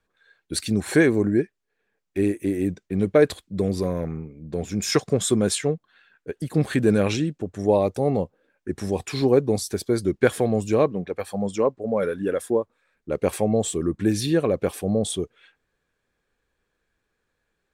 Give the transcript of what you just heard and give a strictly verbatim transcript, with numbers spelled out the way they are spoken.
de ce qui nous fait évoluer et et et et ne pas être dans un dans une surconsommation, heu, y compris d'énergie pour pouvoir attendre et pouvoir toujours être dans cette espèce de performance durable. Donc la performance durable, pour moi, elle allie à la fois la performance, le plaisir, la performance,